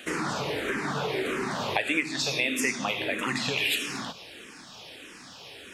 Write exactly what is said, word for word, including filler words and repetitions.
I think it's just a namesake mic. I can't hear it.